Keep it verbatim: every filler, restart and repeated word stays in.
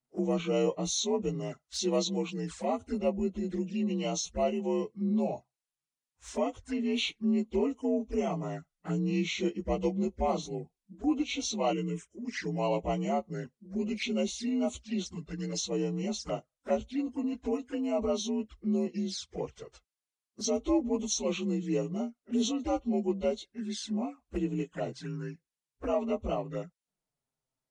Уважаю особенно всевозможные факты, добытые другими, не оспариваю, но факты — вещь не только упрямая, они еще и подобны пазлу. Будучи свалены в кучу, малопонятны, будучи насильно втиснутыми на свое место, картинку не только не образуют, но и испортят. Зато будут сложены верно, результат могут дать весьма привлекательный. Правда-правда.